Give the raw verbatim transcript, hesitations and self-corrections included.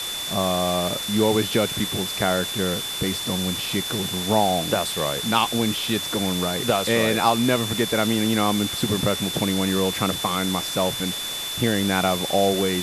uh, you always judge people's character based on when shit goes wrong. That's right. Not when shit's going right. That's and right. And I'll never forget that. I mean, you know, I'm a super impressionable twenty-one-year-old trying to find myself, and hearing that, I've always